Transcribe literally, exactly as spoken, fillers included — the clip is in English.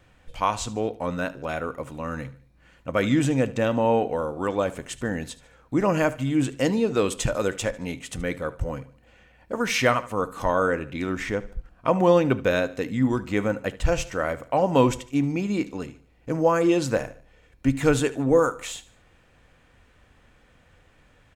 possible on that ladder of learning. Now, by using a demo or a real-life experience, we don't have to use any of those te- other techniques to make our point. Ever shop for a car at a dealership? I'm willing to bet that you were given a test drive almost immediately. And why is that? Because it works.